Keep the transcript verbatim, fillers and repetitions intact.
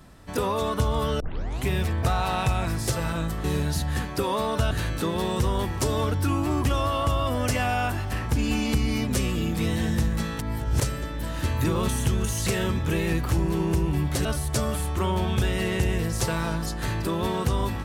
Todo lo que pasa es toda, todo por tu gloria y mi bien. Dios, tú siempre cumples tus promesas, todo